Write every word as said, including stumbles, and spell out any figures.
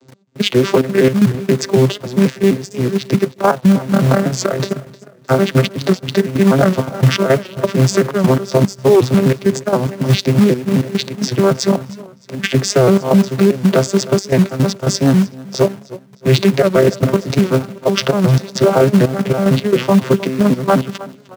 Ich stehe vor dem Leben, mir geht's gut, was mir fehlt, ist die richtige Partner an meiner Seite. Aber ich möchte nicht, dass mich irgendjemand einfach anschreibt, auf Instagram oder sonst wo, sondern mir geht's darum, im richtigen Leben, in der richtigen Situation, dem Schicksal Raum zu geben, dass das passieren kann, was passieren soll. Wichtig dabei ist eine positive Ausstrahlung zu erhalten, wenn man klar nicht durch Frankfurt geht und so manche